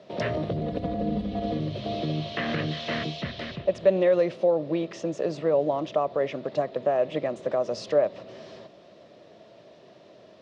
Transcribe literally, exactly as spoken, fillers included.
It's been nearly four weeks since Israel launched Operation Protective Edge against the Gaza Strip.